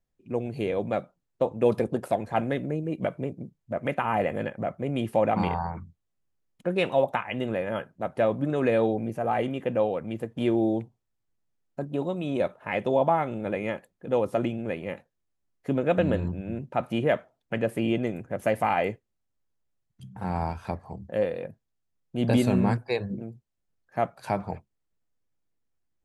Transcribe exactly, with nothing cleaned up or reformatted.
ลงเหวแบบตกโดนจากตึกสองชั้นไม่ไม่ไม่แบบไม่แบบไม่ตายอะไรเงี้ยนะแบบไม่มี fall อ่า damage ก็เกมอวกาศนิดนึงเลยนะแบบจะวิ่งเร็วๆมีสไลด์มีกระโดดมีสกิลสกิลก็มีแบบหายตัวบ้างอะไรเงี้ยกระโดดสลิงอะไรเงี้ยคือมันก็เป็อืนเหมือนมพับจีที่แบบแฟนตาซีหนึ่งแบบไซไฟอ่าครับผมเออมีแต่บินส่วนมากเกมอืมครับครับผม